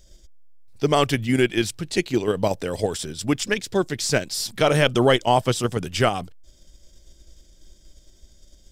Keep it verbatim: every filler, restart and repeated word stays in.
The mounted unit is particular about their horses, which makes perfect sense. Gotta have the right officer for the job.